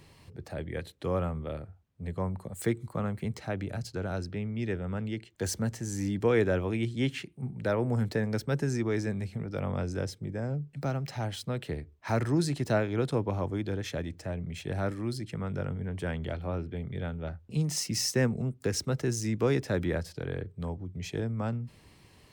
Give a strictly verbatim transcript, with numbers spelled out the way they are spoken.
به طبیعت دارم و نگاه میکنم، فکر میکنم که این طبیعت داره از بین میره و من یک قسمت زیبای در واقع یک در واقع مهمترین قسمت زیبای زندگیم رو دارم از دست میدم، این برام ترسناکه. هر روزی که تغییرات آب و هوایی داره شدیدتر میشه، هر روزی که من دارم میبینم جنگل ها از بین میرن و این سیستم، اون قسمت زیبای طبیعت داره نابود میشه، من